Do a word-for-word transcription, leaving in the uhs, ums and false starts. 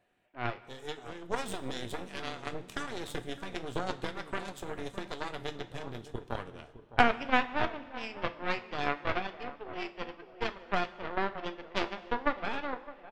Uh, it, it was amazing, and I, I'm curious if you think it was all Democrats, or do you think a lot of independents were part of that? Uh, you know, I haven't seen it right now, but I do believe that it was Democrats and a lot of independents. So no matter